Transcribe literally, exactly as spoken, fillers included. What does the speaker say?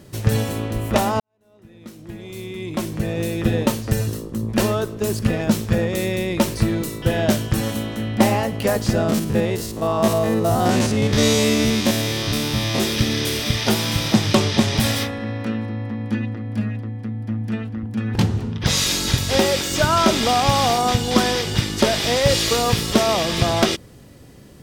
Finally we made it. Put this campaign to bed and catch some baseball on T V. It's a long way to April from